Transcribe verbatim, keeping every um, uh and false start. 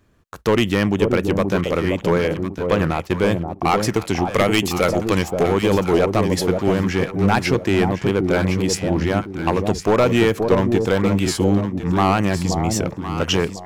Ktorý deň bude pre teba ten prvý, to je úplne na tebe. A ak si to chceš upraviť, tak úplne v pohode, lebo ja tam vysvetľujem, že na čo tie jednotlivé tréningy slúžia, ale to poradie, v ktorom tie tréningy sú, má nejaký zmysel. Takže